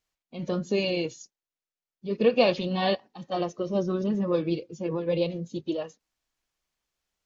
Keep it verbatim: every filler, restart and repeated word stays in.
Entonces, yo creo que al final hasta las cosas dulces se volvi- se volverían insípidas.